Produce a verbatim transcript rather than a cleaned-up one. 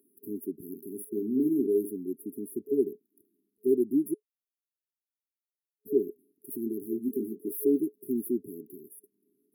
Country podcast, there are many ways in which you can support it. Go to D J to find out how you can help your favorite country podcast.